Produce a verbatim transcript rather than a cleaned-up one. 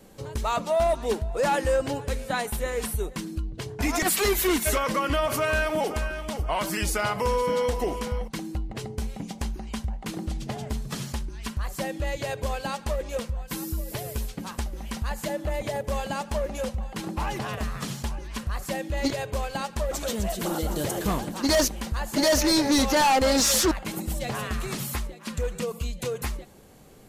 Babobo, oya le mú ẹja ìṣe èso. D J Slim Fit. Sọ̀gàn náà fẹ́ wò, ọ́fíìsì àbókò. Àṣẹmẹyẹ bọ̀lá kò ní o. Àṣẹmẹyẹ bọ̀lá kò ní o. Àṣẹmẹyẹ bọ̀lá kò ní o. D J Slim Fit, ẹ̀ ní sùn. Jojo kí jojo.